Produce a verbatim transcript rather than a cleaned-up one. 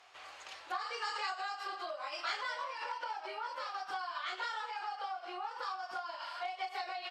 जाती जाती अपराध होतो अंधार हे होतो दिवस आवत अंधार हे होतो दिवस आवत